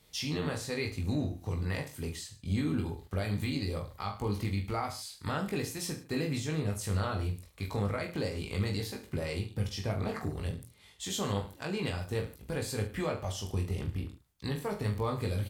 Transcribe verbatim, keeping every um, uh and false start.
cinema e serie tv con Netflix, Hulu, Prime Video, Apple ti vu Plus, ma anche le stesse televisioni nazionali che con Rai Play e Mediaset Play, per citarne alcune, si sono allineate per essere più al passo coi tempi. Nel frattempo anche